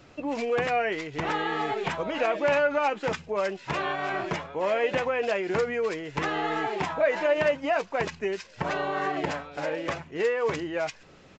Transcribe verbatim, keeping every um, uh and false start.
Gumwe, Omida Grabs of one, boy, the way I rub you away. Wait, I have quite it. Here we are.